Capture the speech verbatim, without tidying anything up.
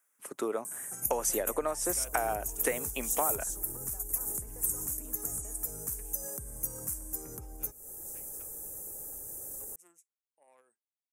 futuro, o si ya lo conoces, a Tame Impala.